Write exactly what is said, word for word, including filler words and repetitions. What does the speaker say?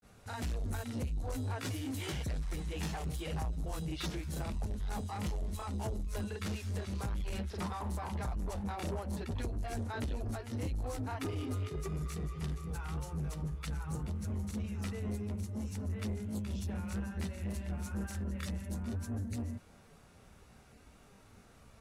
I know I take what I need. Every day out here out on these streets, I move how I move my own melody. Then my hand to mouth, I got what I want to do. As I do, I take what I need. I don't know, I don't know these days, these days, shining, shining.